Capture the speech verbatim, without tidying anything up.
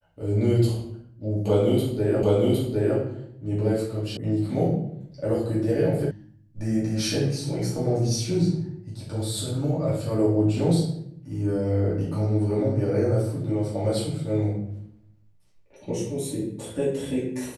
euh, neutre ou pas neutre d'ailleurs, pas neutre d'ailleurs, mais bref, comme chaîne uniquement, alors que derrière, en fait, des, des chaînes qui sont extrêmement vicieuses et qui pensent seulement à faire leur audience et, euh, et qui en ont vraiment mais rien à foutre de l'information finalement. Franchement, c'est très très